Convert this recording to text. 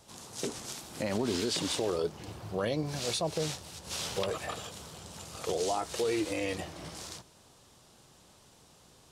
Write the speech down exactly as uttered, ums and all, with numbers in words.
And what is this, some sort of ring or something? What? Little lock plate, and